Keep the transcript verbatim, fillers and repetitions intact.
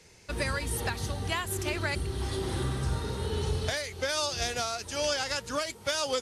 A very special guest. Hey, Rick. Hey, Bill and uh, Julie, I got Drake Bell with